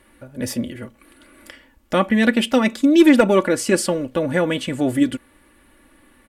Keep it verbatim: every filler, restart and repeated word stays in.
nesse nível. Então a primeira questão é que níveis da burocracia são, estão realmente envolvidos